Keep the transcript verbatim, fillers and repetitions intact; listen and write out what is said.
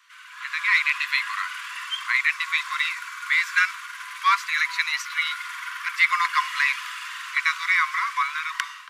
এটাকে আইডেন্টিফাই করা, আইডেন্টিফাই করে based on first election history আর যে কোনো কমপ্লেইন এটা ধরে আমরা ভালনারেবল